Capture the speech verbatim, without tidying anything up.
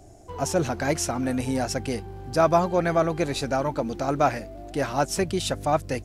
असल हकाइक सामने नहीं आ सके। जाँ बाहक होने वालों के रिश्तेदारों का मुतालबा है कि हादसे की शफाफ